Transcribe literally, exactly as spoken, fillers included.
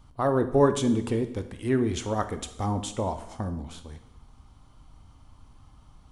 Our reports indicate that the Erie's rockets bounced off harmlessly.